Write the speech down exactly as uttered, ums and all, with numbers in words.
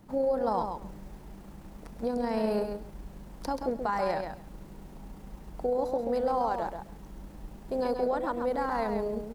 พูดหรอกยังไงถ้ากูไปอ่ะกูก็คงไม่รอดอ่ะยังไงกูก็ทำไม่ได้มึง